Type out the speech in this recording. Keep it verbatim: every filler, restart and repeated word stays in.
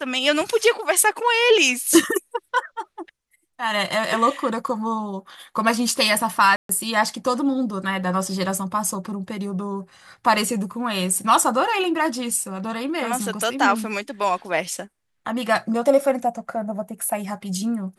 também, eu não podia conversar com eles. Cara, é, é loucura como, como a gente tem essa fase. E acho que todo mundo, né, da nossa geração passou por um período parecido com esse. Nossa, adorei lembrar disso. Adorei mesmo. Nossa, Gostei total, foi muito. muito bom a conversa. Amiga, meu telefone tá tocando, eu vou ter que sair rapidinho.